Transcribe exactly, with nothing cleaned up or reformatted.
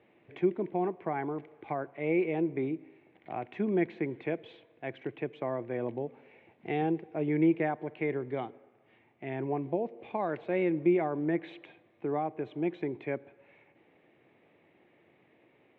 Two-component primer, part A and B, uh, two mixing tips, extra tips are available, and a unique applicator gun. And when both parts A and B are mixed throughout this mixing tip,